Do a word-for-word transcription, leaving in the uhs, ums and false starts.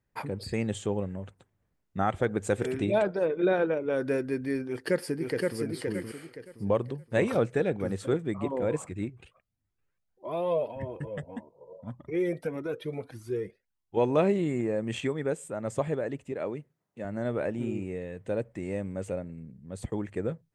كانت فين الشغل النهارده؟ انا عارفك بتسافر لا كتير. ده لا لا لا ده, ده, ده الكارثه دي كانت في بني سويف. برضو هي واخد قلت لك بني سويف بتجيب كوارث اه كتير. اه اه اه اه آه. ايه انت بدأت يومك ازاي؟ والله مش يومي بس، انا صاحي بقالي كتير قوي. يعني انا بقالي مم. تلات ايام مثلا مسحول كده.